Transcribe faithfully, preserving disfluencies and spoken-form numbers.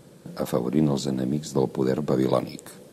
afavorint els enemics del poder babilònic.